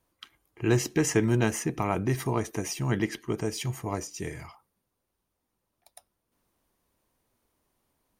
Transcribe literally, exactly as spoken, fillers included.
L'espèce est menacée par la déforestation et l'exploitation forestière.